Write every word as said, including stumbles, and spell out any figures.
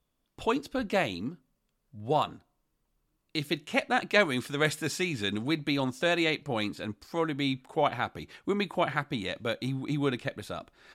Points per game, one. If it kept that going for the rest of the season, we'd be on thirty-eight points and probably be quite happy. We wouldn't be quite happy yet, but he he would have kept us up.